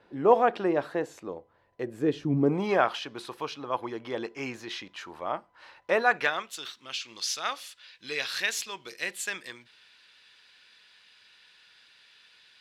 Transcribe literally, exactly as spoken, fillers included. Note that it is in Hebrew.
לא רק לייחס לו את זה שהוא מניח שבסופו של דבר הוא יגיע לאיזושהי תשובה, אלא גם צריך משהו נוסף, לייחס לו בעצם